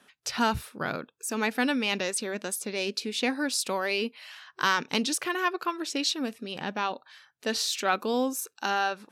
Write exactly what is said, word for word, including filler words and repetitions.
tough road. So my friend Amanda is here with us today to share her story um, and just kind of have a conversation with me about the struggles of